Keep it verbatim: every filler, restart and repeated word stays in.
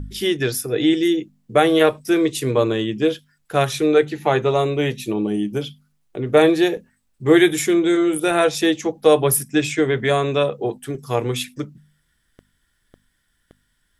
iyidir Sıla. İyiliği ben yaptığım için bana iyidir. Karşımdaki faydalandığı için ona iyidir. Hani bence böyle düşündüğümüzde her şey çok daha basitleşiyor ve bir anda o tüm karmaşıklık